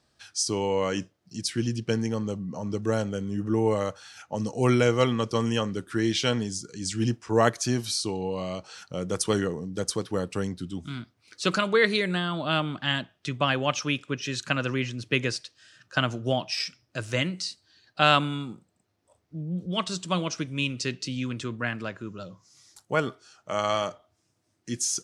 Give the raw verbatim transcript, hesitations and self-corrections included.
So uh, it, it's really depending on the on the brand. And Hublot uh, on all level, not only on the creation, is is really proactive. So uh, uh, that's why we're, that's what we are trying to do. Mm. So kind of we're here now um, at Dubai Watch Week, which is kind of the region's biggest kind of watch event. Um, what does Dubai Watch Week mean to, to you and to a brand like Hublot? Well, uh, it's